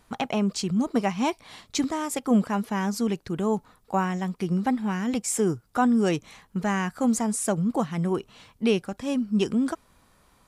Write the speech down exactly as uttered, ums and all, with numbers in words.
ép em chín mươi mốt mê ga héc, chúng ta sẽ cùng khám phá du lịch thủ đô qua lăng kính văn hóa, lịch sử, con người và không gian sống của Hà Nội để có thêm những góc